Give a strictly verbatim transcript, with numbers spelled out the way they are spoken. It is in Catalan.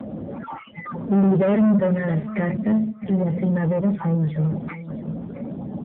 L'hivern dóna les cartes i la primavera fa el joc.